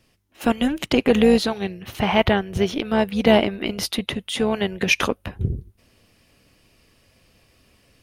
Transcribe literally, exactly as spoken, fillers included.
Vernünftige Lösungen verheddern sich immer wieder im Institutionengestrüpp.